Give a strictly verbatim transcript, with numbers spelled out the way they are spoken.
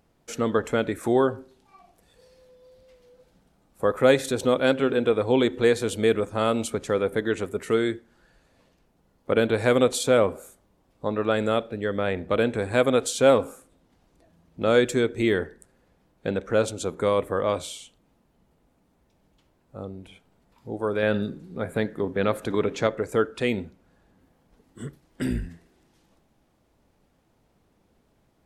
Verse number twenty-four. For Christ has not entered into the holy places made with hands, which are the figures of the true, but into heaven itself. Underline that in your mind. But into heaven itself, now to appear in the presence of God for us. And over then, I think it will be enough to go to chapter thirteen.